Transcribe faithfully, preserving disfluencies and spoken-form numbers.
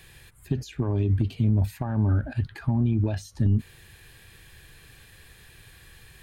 Fitzroy became a farmer at Coney Weston.